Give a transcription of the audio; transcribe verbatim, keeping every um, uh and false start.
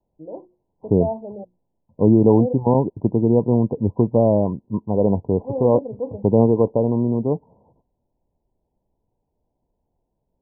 ¿no? De Sí. todas maneras. Oye, y lo Pero, último que te quería preguntar, disculpa, M- Macarena, es que no, no te justo preocupes. te tengo que cortar en un minuto.